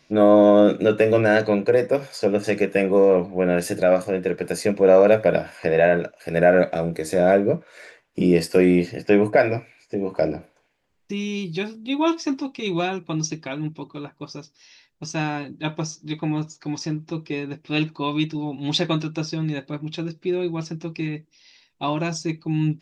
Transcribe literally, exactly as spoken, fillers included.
No, no tengo nada concreto, solo sé que tengo, bueno, ese trabajo de interpretación por ahora para generar, generar aunque sea algo, y estoy, estoy buscando, estoy buscando. Sí, yo, yo igual siento que igual cuando se calmen un poco las cosas, o sea, ya pues, yo como, como siento que después del COVID hubo mucha contratación y después mucho despido, igual siento que ahora se, como